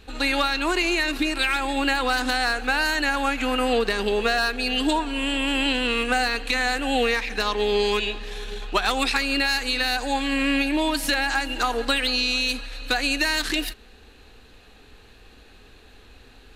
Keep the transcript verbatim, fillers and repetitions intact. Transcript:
ونري فرعون وهامان وجنودهما منهم ما كانوا يحذرون وأوحينا إلى أم موسى أن أرضعيه فإذا خفت